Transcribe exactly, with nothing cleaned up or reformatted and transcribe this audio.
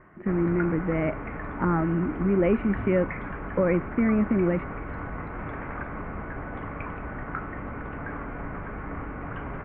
To remember that um, relationships or experiencing relationships